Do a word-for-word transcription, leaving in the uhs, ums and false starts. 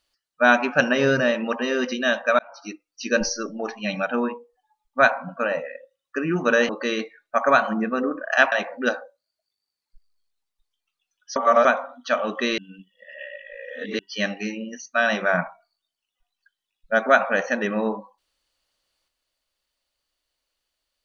Và cái phần layer này, một layer chính là các bạn chỉ, chỉ cần sử dụng một hình ảnh mà thôi. Các bạn có thể click nút vào đây, ok, hoặc các bạn nhấn vào nút app này cũng được. Sau đó các bạn chọn ok để chèn cái style này vào, và các bạn có thể xem demo.